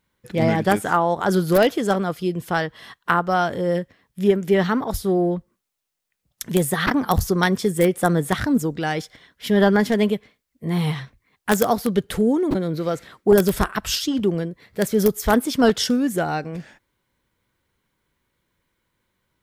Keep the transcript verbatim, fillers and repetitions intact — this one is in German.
Ja, ja, das ist. Auch. Also solche Sachen auf jeden Fall. Aber äh, wir, wir haben auch so, wir sagen auch so manche seltsame Sachen so gleich. Ich mir dann manchmal denke, naja, also auch so Betonungen und sowas. Oder so Verabschiedungen, dass wir so zwanzig Mal Tschö sagen.